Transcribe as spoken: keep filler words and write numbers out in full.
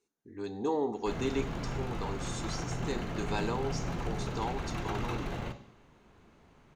Le nombre d'électrons dans le sous-système de valence est constante pendant les